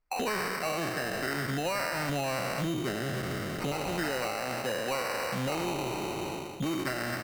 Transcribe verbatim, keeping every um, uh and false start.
Okay, there's more and more movement. Don't realize that what no movement